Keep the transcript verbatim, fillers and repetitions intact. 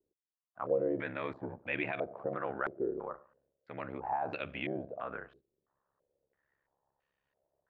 I wonder even those who maybe have a criminal record or someone who has abused others.